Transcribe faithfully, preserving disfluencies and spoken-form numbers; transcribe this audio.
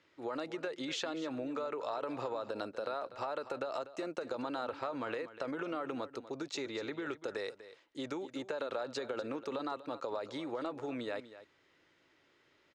ಒಣಗಿದ ಈಶಾನ್ಯ ಮುಂಗಾರು ಆರಂಭವಾದ ನಂತರ ಭಾರತದ ಅತ್ಯಂತ ಗಮನಾರ್ಹ ಮಳೆ ತಮಿಳುನಾಡು ಮತ್ತು ಪುದುಚೇರಿಯಲ್ಲಿ ಬೀಳುತ್ತದೆ. ಇದು ಇತರ ರಾಜ್ಯಗಳನ್ನು ತುಲನಾತ್ಮಕವಾಗಿ ಒಣಭೂಮಿಯಾಗಿ